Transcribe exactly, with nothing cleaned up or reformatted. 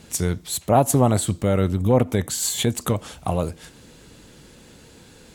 spracované super, Gore-Tex, všetko, ale